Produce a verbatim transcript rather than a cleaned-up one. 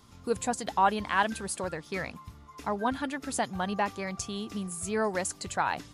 who have trusted Audie and Adam to restore their hearing. Our one hundred percent money-back guarantee means zero risk to try.